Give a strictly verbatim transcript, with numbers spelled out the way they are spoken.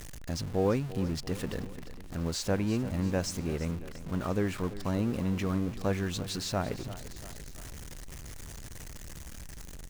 As a boy, he was diffident, and was studying and investigating when others were playing and enjoying the pleasures of society.